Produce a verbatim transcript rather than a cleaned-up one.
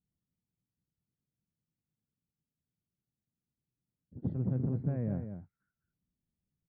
Selesai-selesai ya.